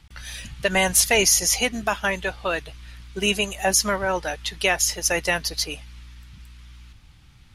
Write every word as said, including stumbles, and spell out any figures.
The man's face is hidden behind a hood, leaving Esmeralda to guess his identity.